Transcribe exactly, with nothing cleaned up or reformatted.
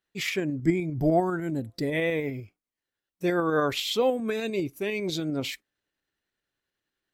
being born in a day. There are so many things in the